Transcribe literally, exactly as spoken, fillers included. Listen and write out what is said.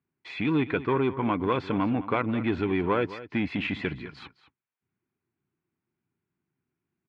силой которой помогла самому Карнеги завоевать тысячи сердец.